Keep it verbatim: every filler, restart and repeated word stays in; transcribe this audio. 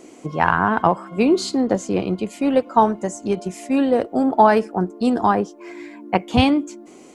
ja, auch wünschen, dass ihr in die Fülle kommt, dass ihr die Fülle um euch und in euch erkennt,